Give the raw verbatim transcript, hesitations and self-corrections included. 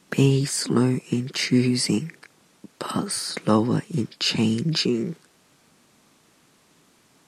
Be slow in choosing, but slower in changing.